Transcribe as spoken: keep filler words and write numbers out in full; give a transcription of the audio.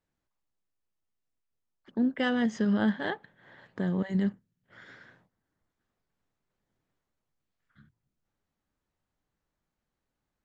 Un caballo, ajá. Está bueno.